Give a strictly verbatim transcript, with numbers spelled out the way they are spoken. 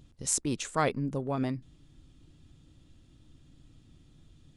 The speech frightened the woman.